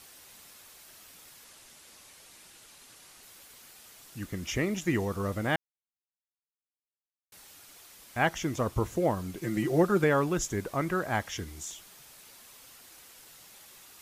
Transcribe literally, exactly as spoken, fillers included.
You can change the order of an action. Actions are performed in the order they are listed under Actions.